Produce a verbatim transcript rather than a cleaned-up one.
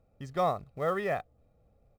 He's gone. Where are we at?